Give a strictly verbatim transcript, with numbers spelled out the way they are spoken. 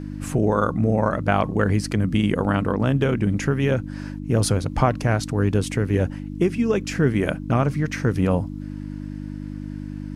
for more about where he's going to be around Orlando doing trivia. He also has a podcast where he does trivia. If you like trivia, not if you're trivial,